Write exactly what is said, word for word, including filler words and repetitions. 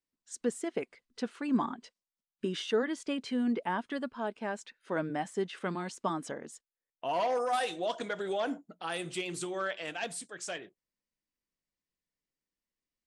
specific to Fremont. Be sure to stay tuned after the podcast for a message from our sponsors. All right. Welcome, everyone. I am James Orr, and I'm super excited.